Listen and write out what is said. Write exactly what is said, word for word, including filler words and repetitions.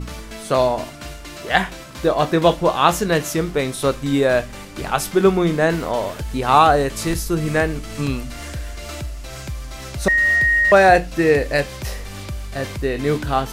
Så ja, det, og det var på Arsenals hjemmebane, så de, uh, de har spillet mod hinanden, og de har uh, testet hinanden. Mm. Så tror jeg, at, uh, at, at uh, Newcastle